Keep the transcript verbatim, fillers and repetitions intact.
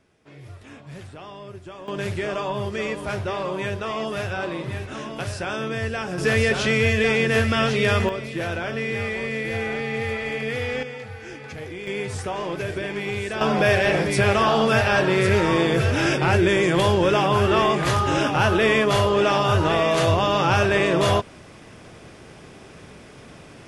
هزار جان گرامی فدای نام علی، قسم لحظه شیرین مریم اطیر علی، که ایستاده بمیرم به احترام علی. علی مولانا، علی مولانا، علی مولانا.